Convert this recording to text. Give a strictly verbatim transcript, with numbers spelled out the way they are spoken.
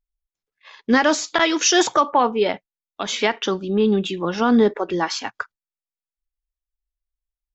Na rozstaju wszystko powie — oświadczył w imieniu dziwożony Podlasiak.